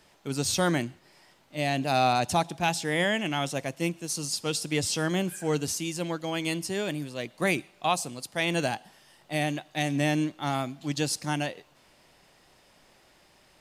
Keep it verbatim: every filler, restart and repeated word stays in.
It was a sermon. And uh, I talked to Pastor Aaron, and I was like, I think this is supposed to be a sermon for the season we're going into. And he was like, great, awesome, let's pray into that. And and then um, we just kind of